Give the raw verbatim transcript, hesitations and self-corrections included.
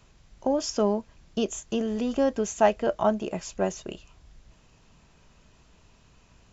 also it's illegal to cycle on the expressway